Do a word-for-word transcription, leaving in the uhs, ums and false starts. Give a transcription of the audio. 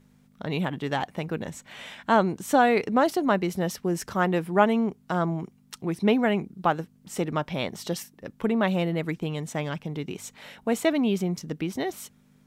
I knew how to do that, thank goodness. Um, so most of my business was kind of running um, with me running by the seat of my pants, just putting my hand in everything and saying I can do this. We're seven years into the business.